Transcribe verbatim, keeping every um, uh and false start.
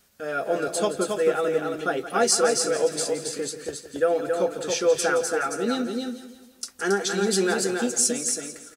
uh, on the top of the aluminium plate, isolating it obviously because you don't want the copper to short out the aluminium, and actually using that as a heat sink